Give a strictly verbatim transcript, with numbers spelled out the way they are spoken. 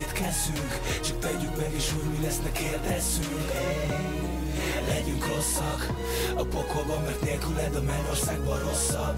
Kezdünk, csak tegyük meg és hogy mi lesz, ne kérdezzünk. Legyünk rosszak a pokolban, mert nélküled a mennyországban rosszabb.